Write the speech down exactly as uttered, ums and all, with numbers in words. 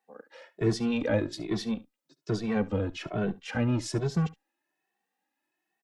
Or is he? Is he? Is he does he have a, ch a Chinese citizenship?